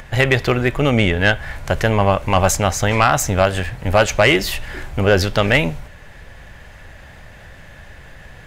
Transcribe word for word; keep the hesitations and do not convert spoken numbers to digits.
A reabertura da economia, né? Está tendo uma, uma vacinação em massa em vários, em vários países, no Brasil também.